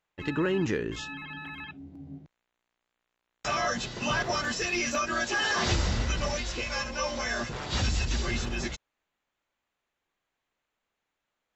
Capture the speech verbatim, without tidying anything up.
to Grangers. Sarge, Blackwater City is under attack! The noise came out of nowhere. The situation is